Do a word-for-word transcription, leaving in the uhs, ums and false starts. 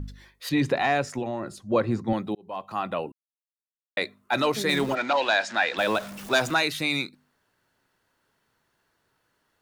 She needs to ask Lawrence what he's going to do about Condola. Like, I know Shane didn't want to know last night. Like, like last night, Shane